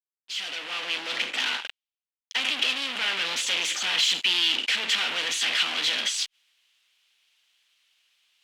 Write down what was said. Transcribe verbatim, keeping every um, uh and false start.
each other while we look at that. I think any environmental studies class should be co-taught with a psychologist.